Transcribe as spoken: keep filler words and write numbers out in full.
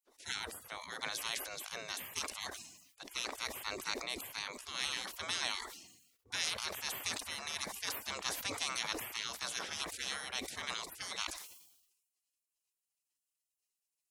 proud for organizations in this sector. The tactics and techniques they employ are familiar. They want this sector-needing system to thinking of itself as a high-priority criminal target.